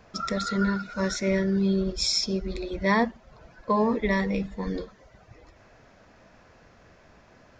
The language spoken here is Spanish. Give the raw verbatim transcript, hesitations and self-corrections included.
Estarse na fase de admisibilidad o la de fondo.